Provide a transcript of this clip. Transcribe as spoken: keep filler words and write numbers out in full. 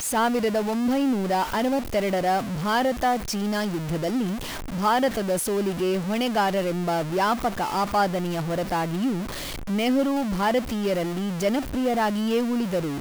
ಸಾವಿರದ ಒಂಬೈನೂರ ಅರವತ್ತೆರಡರ ಭಾರತ-ಚೀನಾ ಯುದ್ಧದಲ್ಲಿ ಭಾರತದ ಸೋಲಿಗೆ ಹೊಣೆಗಾರರೆಂಬ ವ್ಯಾಪಕ ಆಪಾದನೆಯ ಹೊರತಾಗಿಯೂ ನೆಹರೂ ಭಾರತೀಯರಲ್ಲಿ ಜನಪ್ರಿಯರಾಗಿಯೇ ಉಳಿದರು.